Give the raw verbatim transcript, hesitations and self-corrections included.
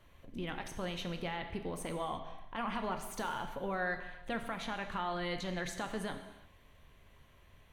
you know, explanation we get, people will say, well, I don't have a lot of stuff, or they're fresh out of college and their stuff isn't